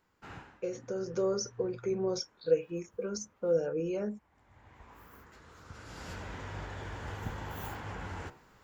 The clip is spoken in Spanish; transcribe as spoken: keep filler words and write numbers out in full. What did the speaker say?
Estos dos últimos registros todavía